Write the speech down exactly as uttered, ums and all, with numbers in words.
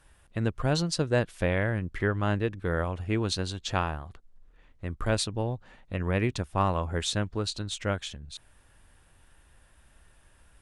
In the presence of that fair and pure-minded girl he was as a child, impressible and ready to follow her simplest instructions.